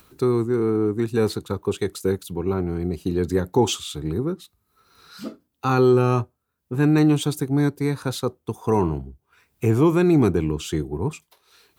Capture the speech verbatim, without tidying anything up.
Το δύο χιλιάδες εξακόσια εξήντα έξι Μπολάνιο είναι χίλιες διακόσιες σελίδες, αλλά δεν ένιωσα στιγμή ότι έχασα το χρόνο μου. Εδώ δεν είμαι εντελώς σίγουρος,